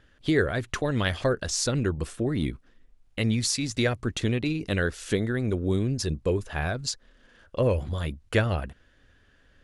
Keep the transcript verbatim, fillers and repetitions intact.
Here, I've torn my heart asunder before you, and you seized the opportunity and are fingering the wounds in both halves? Oh, my God!